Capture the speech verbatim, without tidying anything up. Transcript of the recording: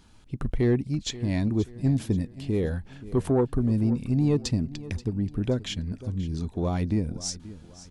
He prepared each hand with infinite care before permitting any attempt at the reproduction of musical ideas.